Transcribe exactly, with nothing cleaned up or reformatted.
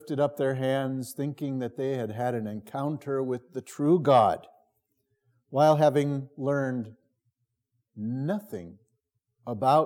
lifted up their hands, thinking that they had had an encounter with the true God, while having learned nothing about